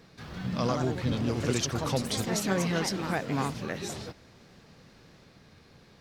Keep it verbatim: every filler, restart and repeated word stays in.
I like walking in a little village called Compton. The Surrey Hills are quite marvellous.